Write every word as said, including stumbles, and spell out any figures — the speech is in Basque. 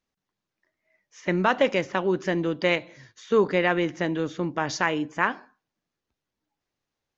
Zenbatek ezagutzen dute zuk erabiltzen duzun pasahitza?